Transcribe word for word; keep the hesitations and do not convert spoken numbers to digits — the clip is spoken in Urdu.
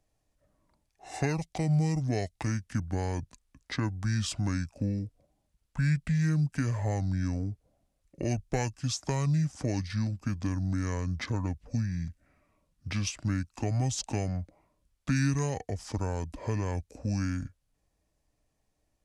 ہر قمر واقعے کے بعد چھبیس مئی کو پی ٹی ایم کے حامیوں اور پاکستانی فوجیوں کے درمیان جھڑپ ہوئی، جس میں کم از کم تیرہ افراد ہلاک ہوئے۔